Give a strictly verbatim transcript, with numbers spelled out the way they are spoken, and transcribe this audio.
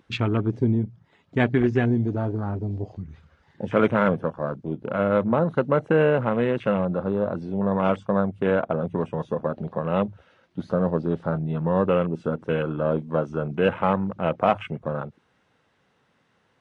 انشالله بتونیم گپی بزنیم به درد مردم بخوریم. انشالله که همینطور خواهد بود. من خدمت همه شنونده های عزیزمونم عرض کنم که الان که با شما صحبت میکنم دوستان حوزه فنی ما دارن به صورت لایو و زنده هم پخش میکنن